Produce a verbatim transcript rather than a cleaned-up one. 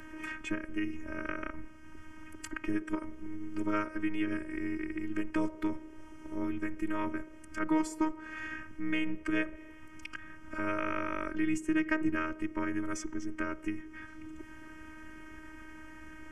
cioè di, eh, che dovrà avvenire il ventotto o il ventinove agosto, mentre uh, le liste dei candidati poi devono essere presentati